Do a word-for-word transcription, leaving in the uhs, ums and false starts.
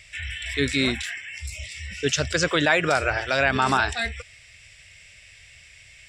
क्योंकि तो छत पे से कोई लाइट बार रहा है, लग रहा है मामा है।